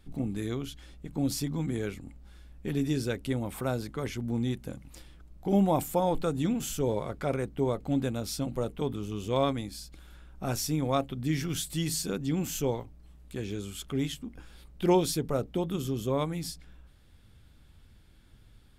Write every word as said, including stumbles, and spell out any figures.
com Deus e consigo mesmo. Ele diz aqui uma frase que eu acho bonita: como a falta de um só acarretou a condenação para todos os homens, assim o ato de justiça de um só, que é Jesus Cristo, trouxe para todos os homens